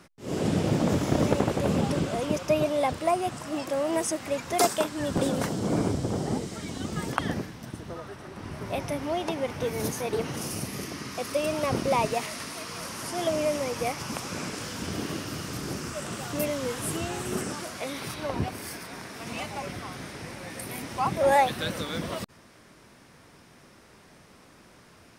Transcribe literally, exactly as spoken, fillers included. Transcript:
Yo estoy en la playa junto a una suscriptora que es mi prima. Esto es muy divertido, en serio. Estoy en la playa. Solo miren allá. Miren el cielo.